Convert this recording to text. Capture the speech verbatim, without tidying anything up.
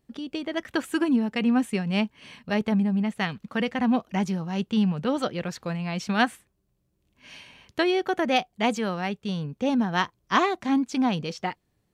聞いていただくとすぐにわかりますよね。ワイタミの皆さん、これからもラジオ ワイティーン もどうぞよろしくお願いします。ということで、ラジオ ワイティーン テーマはああ勘違いでした。